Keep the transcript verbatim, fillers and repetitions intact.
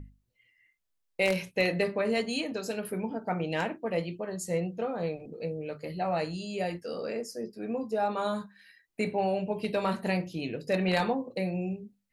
Este, después de allí, entonces nos fuimos a caminar por allí, por el centro, en, en lo que es la bahía y todo eso, y estuvimos ya más, tipo, un poquito más tranquilos. Terminamos en